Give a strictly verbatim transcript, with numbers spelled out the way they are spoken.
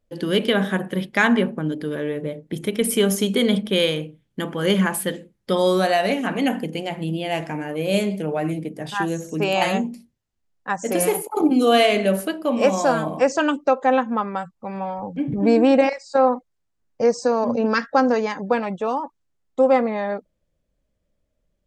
tuve que bajar tres cambios cuando tuve al bebé. Viste que sí o sí tenés que, no podés hacer todo a la vez, a menos que tengas niñera acá adentro o alguien que te ayude full Así es, time. así es. Entonces fue un duelo, fue Eso, como... eso nos toca a las mamás, como Ujú, vivir eso, eso, y ujú, más cuando ya, bueno, yo tuve a mi bebé